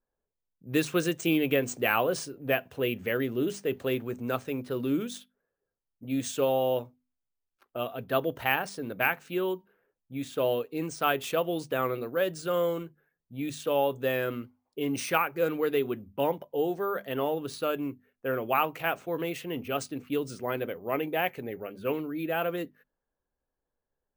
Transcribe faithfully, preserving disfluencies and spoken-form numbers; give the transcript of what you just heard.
This was a team against Dallas that played very loose. They played with nothing to lose. You saw a, a double pass in the backfield. You saw inside shovels down in the red zone. You saw them in shotgun where they would bump over, and all of a sudden they're in a wildcat formation, and Justin Fields is lined up at running back, and they run zone read out of it.